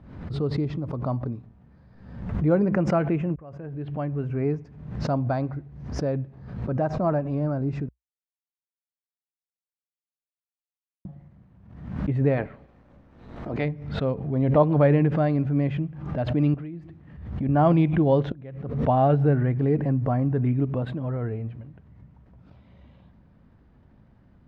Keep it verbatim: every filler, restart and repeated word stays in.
association of a company. During the consultation process, this point was raised. Some bank said, but that's not an A M L issue. It's there. Okay, so when you're talking of identifying information, that's been increased. You now need to also get the powers that regulate and bind the legal person or arrangement.